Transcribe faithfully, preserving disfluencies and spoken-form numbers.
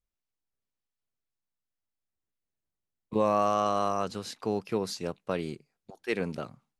うわー、女子校教師、やっぱり、モテるんだ。